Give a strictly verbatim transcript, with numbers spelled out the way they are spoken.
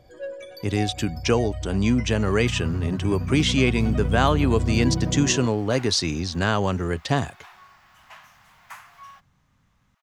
It is to jolt a new generation into appreciating the value of the institutional legacies now under attack.